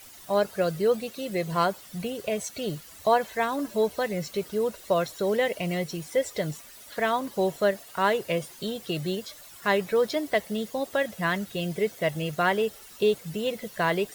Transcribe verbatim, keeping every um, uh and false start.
और प्रौद्योगिकी विभाग डी एस टी और Fraunhofer institute for solar energy systems Fraunhofer I S E के बीच हाइड्रोजन तकनीकों पर ध्यान केंद्रित करने वाले एक दीर्घकालिक